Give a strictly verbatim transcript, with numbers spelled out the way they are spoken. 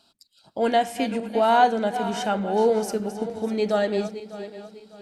On a fait du quad, on a fait du chameau, on s'est beaucoup promené dans la maison.